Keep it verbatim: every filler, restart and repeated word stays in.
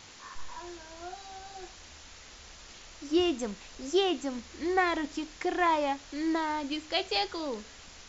Едем, едем на руки края на дискотеку.